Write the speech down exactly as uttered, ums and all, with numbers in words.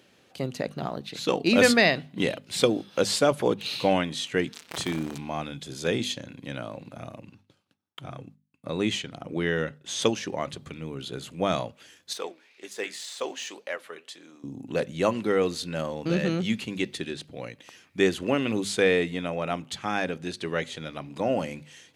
in technology. So even as, men. Yeah. So except for going straight to monetization, you know, um, um, Alicia and I, we're social entrepreneurs as well. So it's a social effort to let young girls know that mm-hmm. you can get to this point. There's women who say, you know what, I'm tired of this direction that I'm going.